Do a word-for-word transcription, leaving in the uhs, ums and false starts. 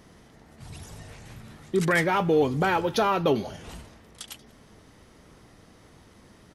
You bring our boys back. What y'all doing?